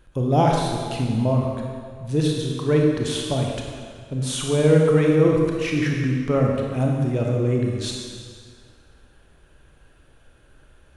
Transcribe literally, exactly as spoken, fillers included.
Alas, said King Monarch, this is a great despite, and swear a great oath that she should be burnt and the other ladies.